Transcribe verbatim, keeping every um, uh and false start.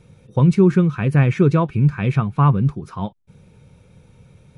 黄秋生还在社交平台上发文吐槽。